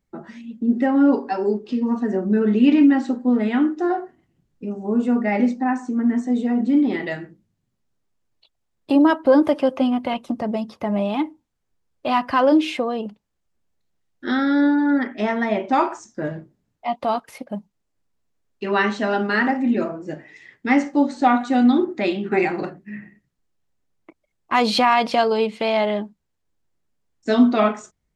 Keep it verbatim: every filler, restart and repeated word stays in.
Então, eu, o que eu vou fazer? O meu lírio e minha suculenta, eu vou jogar eles para cima nessa jardineira. E uma planta que eu tenho até aqui também, que também é, é a calanchoe. Ah, ela é tóxica? É tóxica. Eu acho ela maravilhosa. Mas por sorte eu não tenho ela. A jade, a aloe vera. São tóxicas.